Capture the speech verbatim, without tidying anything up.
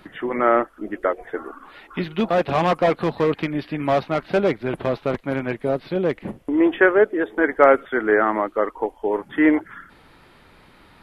Չունը գիտակցելու։ Իսկ դուք այդ համակարգող խորհրդի նիստին մասնակցել եք, ձեր փաստարկները ներկայացրել եք։ Մինչև այդ ես ներկայացրել եմ համակարգող խորհրդին